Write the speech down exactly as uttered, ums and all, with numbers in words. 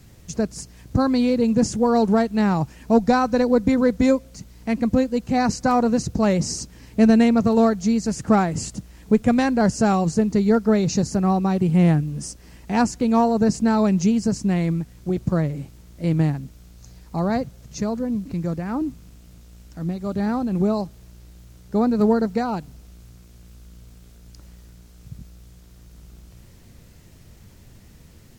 that's permeating this world right now. Oh God, that it would be rebuked and completely cast out of this place in the name of the Lord Jesus Christ. We commend ourselves into your gracious and almighty hands. Asking all of this now in Jesus' name, we pray. Amen. All right, children can go down, or may go down, and we'll go into the Word of God.